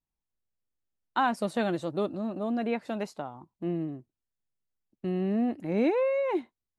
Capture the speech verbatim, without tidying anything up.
ああ、そう、しょうがないでしょ。どどどんなリアクションでした？うん。うーん、ええ！